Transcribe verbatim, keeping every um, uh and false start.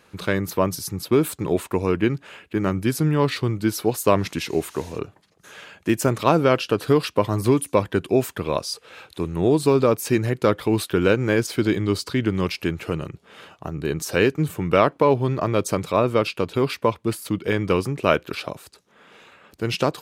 Am dreiundzwanzigsten zwölften aufgeholt gin, den an diesem Jahr schon dis woch samstich aufgeholt. Die Zentralwerkstatt Hirschbach an Sulzbach get aufgerast. Donno soll da zehn Hektar groß Gelände für die Industrie genutzt stehen können. An den Zelten vom Bergbau hun an der Zentralwerkstatt Hirschbach bis zu eintausend Leute geschafft. Den Stadt